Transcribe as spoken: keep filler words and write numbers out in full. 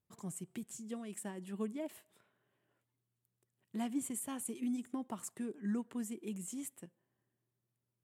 quand c'est pétillant et que ça a du relief. La vie, c'est ça, c'est uniquement parce que l'opposé existe